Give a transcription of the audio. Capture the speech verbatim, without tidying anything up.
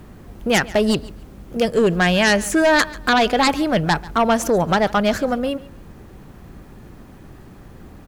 เนี่ยไปหยิบอย่างอื่นไหมอ่ะเสื้ออะไรก็ได้ที่เหมือนแบบเอามาสวมมาแต่ตอนนี้คือมันไม่